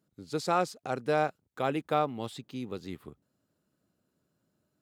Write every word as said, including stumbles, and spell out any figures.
زٕساس اردہَ کالیکا موسیقی وظیفہٕ۔